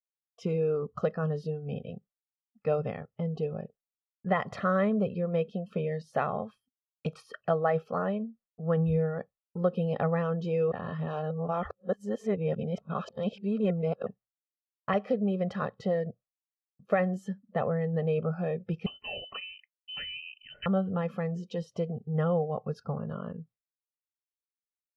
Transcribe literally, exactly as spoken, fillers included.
to click on a Zoom meeting. Go there and do it. That time that you're making for yourself, it's a lifeline when you're looking around you. I couldn't even talk to friends that were in the neighborhood because some of my friends just didn't know what was going on.